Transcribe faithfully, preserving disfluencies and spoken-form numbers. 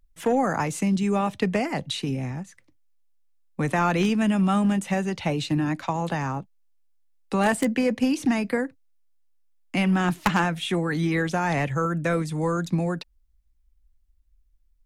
"Before I send you off to bed?" she asked. Without even a moment's hesitation, I called out, "Blessed be a peacemaker." In my five short years, I had heard those words more times